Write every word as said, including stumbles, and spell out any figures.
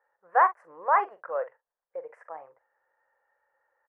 "That's mighty good," it exclaimed.